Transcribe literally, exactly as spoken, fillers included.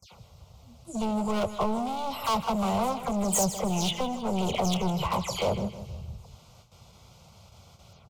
We were only half a mile from the destination when the engine packed in.